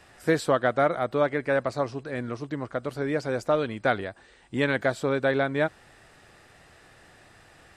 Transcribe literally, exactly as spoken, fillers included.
acceso a Qatar a todo aquel que haya pasado en los últimos catorce días haya estado en Italia. Y en el caso de Tailandia,